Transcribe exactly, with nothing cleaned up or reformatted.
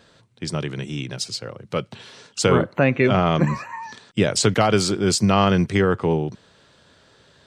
He's not even a he necessarily. But so right. Thank you. um, yeah, so God is this non-empirical